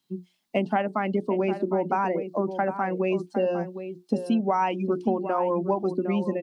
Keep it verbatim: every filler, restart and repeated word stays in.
and try to find different ways to go about it, or try to find ways to to see why you were told no, or what was the reason.